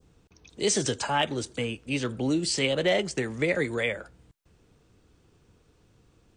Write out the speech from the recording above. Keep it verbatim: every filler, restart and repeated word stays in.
This is a timeless bait. These are blue salmon eggs. They're very rare.